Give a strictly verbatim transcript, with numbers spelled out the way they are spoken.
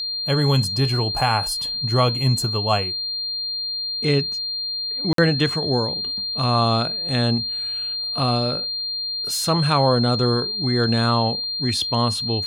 everyone's digital past drug into the light. It, we're in a different world. Uh, and uh, somehow or another, we are now responsible